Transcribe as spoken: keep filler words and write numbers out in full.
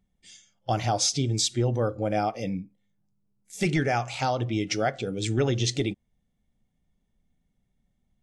on how Steven Spielberg went out and figured out how to be a director. It was really just getting